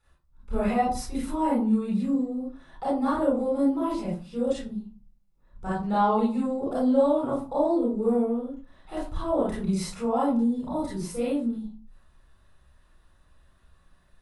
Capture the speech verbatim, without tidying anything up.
Perhaps before I knew you, another woman might have cured me. But now you, alone of all the world, have power to destroy me or to save me.